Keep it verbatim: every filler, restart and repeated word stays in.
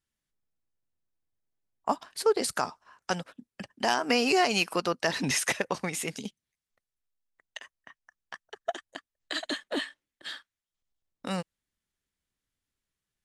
あ、そうですか。あの、ラーメン以外に行くことってあるんですか？お店に。うん。